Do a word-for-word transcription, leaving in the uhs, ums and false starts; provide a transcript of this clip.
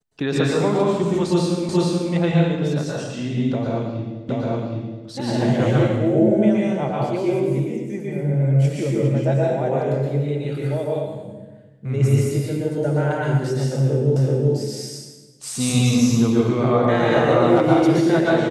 Queria saber qual filme você, você me recomenda assistir e tal, e tal. Você já recomenda aqui, eu vi muitos filmes, mas agora eu queria ter foco nesse filme novo da Marvel, Thunderbolts. Sim, sim, eu vi.